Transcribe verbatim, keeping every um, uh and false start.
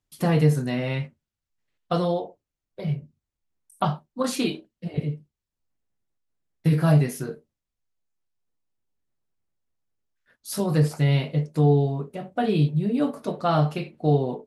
きたいですね。あの、ええ、あ、もし、ええ、でかいです。そうですね。えっと、やっぱりニューヨークとか結構